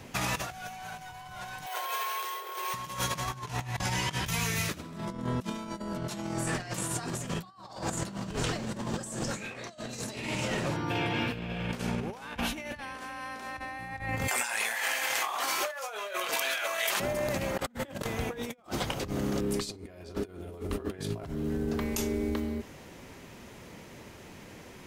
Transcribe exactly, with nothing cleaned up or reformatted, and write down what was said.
Some guys up there, they're looking for a bass player.